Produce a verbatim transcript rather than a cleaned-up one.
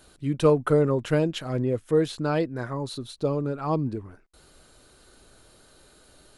You told Colonel Trench on your first night in the House of Stone at Omdurman.